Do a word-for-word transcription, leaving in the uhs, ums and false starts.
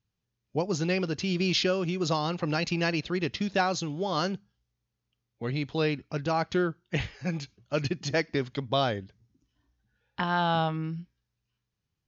What was the name of the T V show he was on from nineteen ninety-three to two thousand one, where he played a doctor and a detective combined? Um,